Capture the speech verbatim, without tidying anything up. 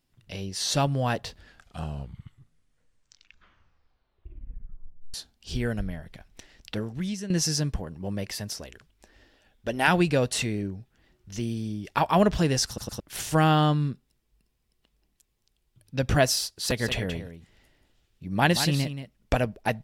a somewhat um, here in America. The reason this is important will make sense later. But now we go to the... I, I want to play this clip from the press secretary. secretary. You might have, might seen, have seen it, it, but I, I